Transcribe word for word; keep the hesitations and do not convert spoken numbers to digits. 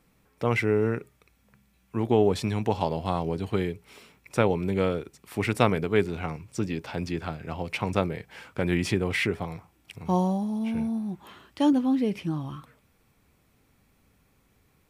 当时如果我心情不好的话，我就会在我们那个服饰赞美的位置上自己弹吉他，然后唱赞美，感觉一切都释放了。嗯、哦，这样的方式也挺好啊。